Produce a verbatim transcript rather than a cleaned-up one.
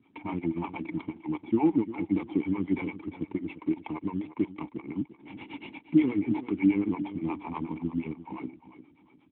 Tage nachhaltigen Transformation und finden dazu immer wieder interessante Gesprächspartner und Gesprächspartnerinnen, die euch inspirieren und nahe haben, wo wir wollen.